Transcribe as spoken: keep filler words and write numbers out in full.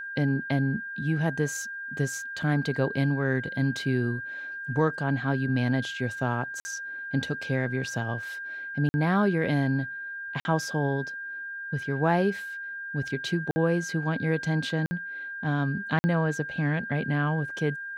and and you had this this time to go inward and to work on how you managed your thoughts and took care of yourself. I mean, now you're in a household with your wife, with your two boys who want your attention. Um, I know as a parent right now with kids